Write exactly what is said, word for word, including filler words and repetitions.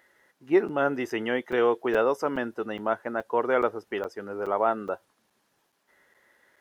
Gilman diseñó y creó cuidadosamente una imagen acorde a las aspiraciones de la banda.